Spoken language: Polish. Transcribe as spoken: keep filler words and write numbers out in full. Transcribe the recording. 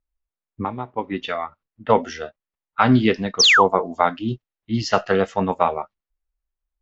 Mama powiedziała: dobrze, ani jednego słowa uwagi i zatelefonowała.